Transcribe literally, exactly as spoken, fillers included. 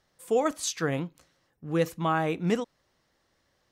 fourth string with my middle